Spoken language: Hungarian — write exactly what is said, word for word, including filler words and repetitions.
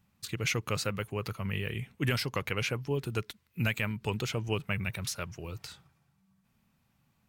képest sokkal szebbek voltak a mélyei. Ugyan sokkal kevesebb volt, de nekem pontosabb volt, meg nekem szebb volt.